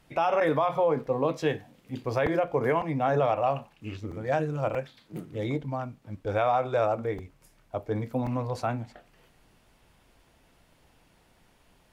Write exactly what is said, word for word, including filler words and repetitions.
guitarra y el bajo, el troloche, y pues ahí vi el acordeón y nadie lo agarraba. Y pues, ya yo lo agarré. Y ahí, man, empecé a darle, a darle y aprendí como unos dos años.